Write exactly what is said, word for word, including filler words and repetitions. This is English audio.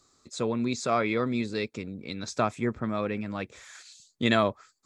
So when we saw your music and, and the stuff you're promoting and like, you know,